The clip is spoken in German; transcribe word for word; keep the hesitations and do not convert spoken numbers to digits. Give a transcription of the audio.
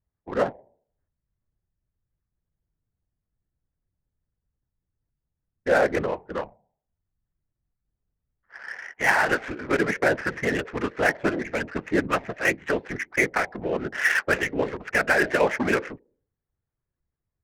Oder? Ja, genau, genau. Ja, das würde mich mal interessieren, jetzt wo du es sagst, würde mich mal interessieren, was das eigentlich aus dem Spreepark geworden ist, weil der große Skandal ist ja auch schon wieder